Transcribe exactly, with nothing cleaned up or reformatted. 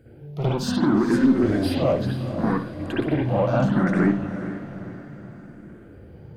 But it still isn't within sight, or to put it more accurately,